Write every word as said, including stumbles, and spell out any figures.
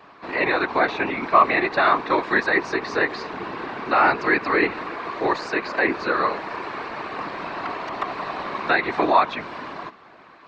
Any other question, you can call me anytime. Toll free is eight six six, nine three three, four six eight zero. Thank you for watching.